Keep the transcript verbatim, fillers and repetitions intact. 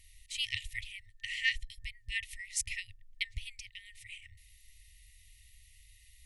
She offered him a half-open bud for his coat and pinned it on for him.